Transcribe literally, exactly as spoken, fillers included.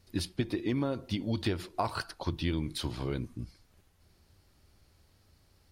ist bitte immer die U T F acht Kodierung zu verwenden.